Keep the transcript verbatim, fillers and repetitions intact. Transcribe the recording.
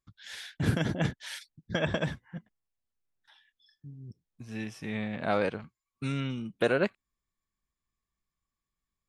Sí, sí, a ver. Mm, pero ahora,